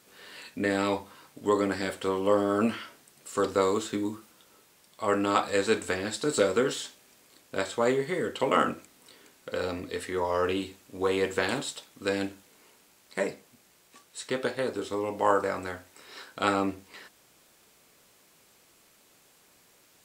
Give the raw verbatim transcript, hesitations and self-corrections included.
Now we're going to have to learn, for those who are not as advanced as others. That's why you're here, to learn. Um, if you're already way advanced, then hey, skip ahead. There's a little bar down there. Um,